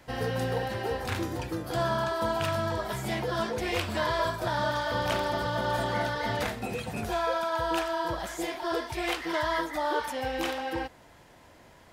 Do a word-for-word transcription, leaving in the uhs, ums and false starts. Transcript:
Drink of water.